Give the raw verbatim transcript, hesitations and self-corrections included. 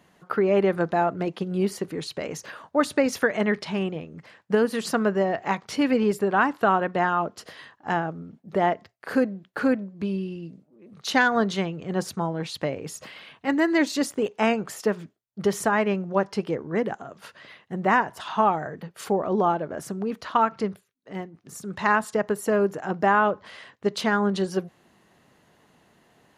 creative about making use of your space, or space for entertaining. Those are some of the activities that I thought about um, that could could be challenging in a smaller space. And then there's just the angst of deciding what to get rid of. And that's hard for a lot of us. And we've talked in, in some past episodes about the challenges of